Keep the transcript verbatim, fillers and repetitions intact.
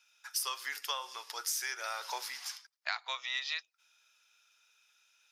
Só virtual, não pode ser. Há Covid. Há Covid.